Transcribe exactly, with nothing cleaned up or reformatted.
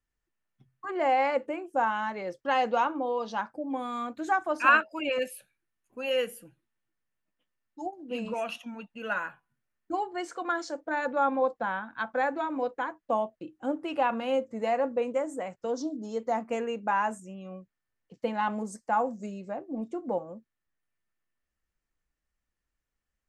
Mulher, tem várias. Praia do Amor, Jacumã. Tu já fosse Ah, conheço, conheço. Tu E viste, gosto muito de lá. tu viste como a Praia do Amor tá? A Praia do Amor tá top. Antigamente era bem deserto. Hoje em dia tem aquele barzinho que tem lá música ao vivo. É muito bom.